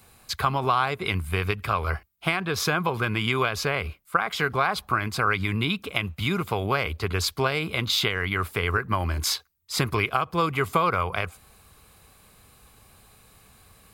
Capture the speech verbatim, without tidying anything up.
come alive in vivid color. Hand-assembled in the U S A, Fracture glass prints are a unique and beautiful way to display and share your favorite moments. Simply upload your photo at